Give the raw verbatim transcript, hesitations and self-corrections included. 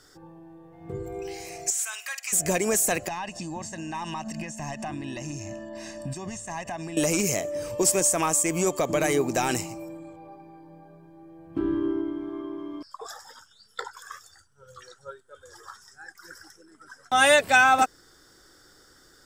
संकट की इस घड़ी में सरकार की ओर से नाम मात्र की सहायता मिल रही है। जो भी सहायता मिल रही है उसमें समाज सेवियों का बड़ा योगदान है।